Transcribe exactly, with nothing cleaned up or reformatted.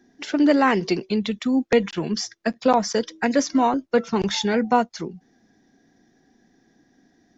from the landing into two bedrooms, a closet and a small but functional bathroom.